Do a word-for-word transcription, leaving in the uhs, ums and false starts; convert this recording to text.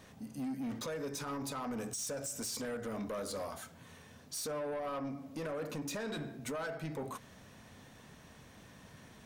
you, you play the tom-tom and it sets the snare drum buzz off. So, um, you know, it can tend to drive people